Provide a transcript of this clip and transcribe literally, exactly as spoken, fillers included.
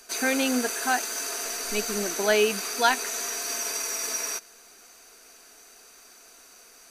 turning the cut, making the blade flex.